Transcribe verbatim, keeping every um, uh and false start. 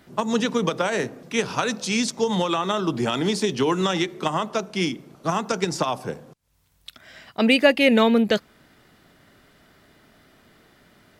अब मुझे कोई बताए कि हर चीज को मौलाना लुधियानवी से जोड़ना ये कहां तक की कहां तक इंसाफ है। अमेरिका के नौ मुंतख